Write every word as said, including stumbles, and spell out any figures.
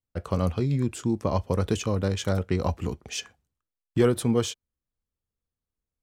و کانال‌های یوتیوب و آپارات چهارده شرقی آپلود میشه. یادتون باشه